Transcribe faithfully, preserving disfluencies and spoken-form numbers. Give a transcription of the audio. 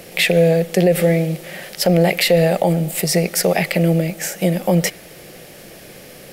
Actually delivering some lecture on physics or economics, you know, on